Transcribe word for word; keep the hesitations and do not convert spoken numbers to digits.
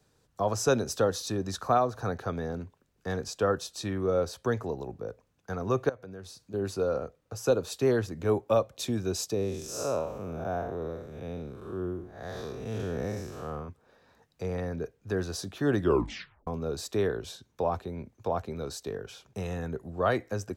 all of a sudden it starts to, these clouds kind of come in, and it starts to uh, sprinkle a little bit. And I look up, and there's there's a, a set of stairs that go up to the stage. And there's a security guard on those stairs, blocking blocking those stairs. And right as the